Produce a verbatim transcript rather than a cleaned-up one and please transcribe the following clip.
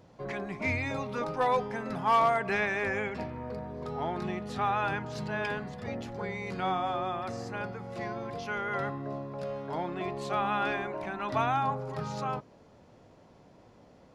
Can heal the broken-hearted. Only time stands between us and the future. Only time can allow for some